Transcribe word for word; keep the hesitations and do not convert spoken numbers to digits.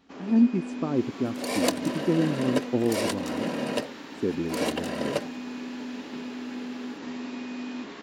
"And it's five o'clock too. To be going home all the while," said Lady Harriet.